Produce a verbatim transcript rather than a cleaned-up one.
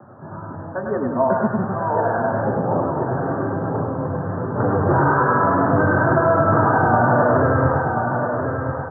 Tất nhiên mình ngon.